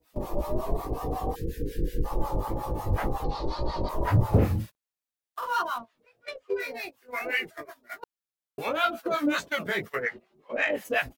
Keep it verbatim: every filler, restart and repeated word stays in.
Welcome, Mister Pickwick. Where's that?